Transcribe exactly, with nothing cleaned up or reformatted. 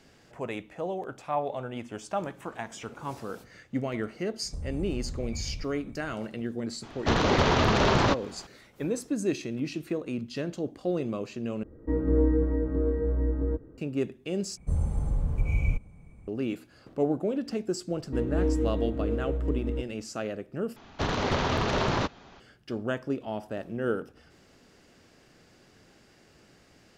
Put a pillow or towel underneath your stomach for extra comfort. You want your hips and knees going straight down, and you're going to support your toes. In this position, you should feel a gentle pulling motion known as can give instant relief. But we're going to take this one to the next level by now putting in a sciatic nerve directly off that nerve.